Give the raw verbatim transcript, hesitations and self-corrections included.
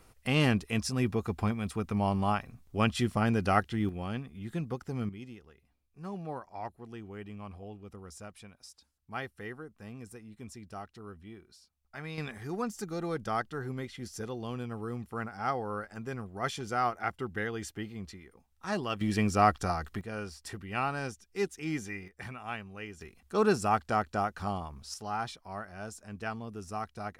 and instantly book appointments with them online. Once you find the doctor you want, you can book them immediately. No more awkwardly waiting on hold with a receptionist. My favorite thing is that you can see doctor reviews. I mean, who wants to go to a doctor who makes you sit alone in a room for an hour and then rushes out after barely speaking to you? I love using ZocDoc because, to be honest, it's easy and I'm lazy. Go to ZocDoc.com slash RS and download the ZocDoc